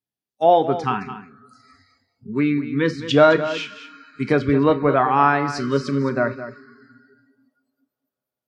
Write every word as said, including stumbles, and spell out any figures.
all the time. We misjudge because we look with our eyes and listen with our